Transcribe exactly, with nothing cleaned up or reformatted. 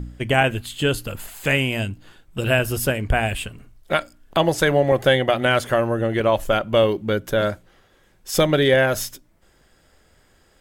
the guy that's just a fan that has the same passion. I, I'm going to say one more thing about NASCAR, and we're going to get off that boat. But uh, somebody asked,